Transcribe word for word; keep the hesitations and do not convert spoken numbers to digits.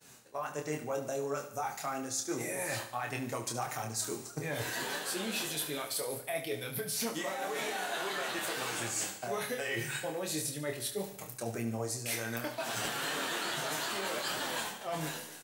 like they did when they were at that kind of school. Yeah. I didn't go to that kind of school. Yeah. So you should just be like sort of egging them and stuff yeah, like that. Yeah, we, we make different noises. Uh, they, what noises did you make at school? Gobbing noises, I don't know. um,